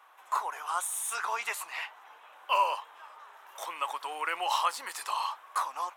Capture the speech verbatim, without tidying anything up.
これはすごいですね。ああ、こんなこと俺も初めてだ。この